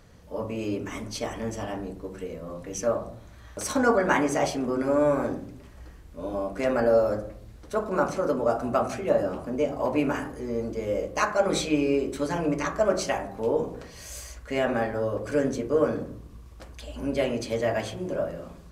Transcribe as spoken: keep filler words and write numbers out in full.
업이 많지 않은 사람이 있고 그래요. 그래서 선업을 많이 쌓으신 분은 어, 그야말로 조금만 풀어도 뭐가 금방 풀려요. 근데 업이 마, 이제 닦아놓으시, 조상님이 닦아놓지 않고 그야말로 그런 집은 굉장히 제자가 힘들어요.